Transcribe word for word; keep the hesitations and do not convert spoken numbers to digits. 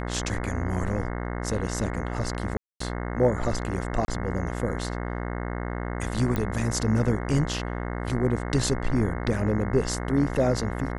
"Stricken mortal," said a second husky voice, more husky if possible than the first. "If you had advanced another inch, you would have disappeared down an abyss three thousand feet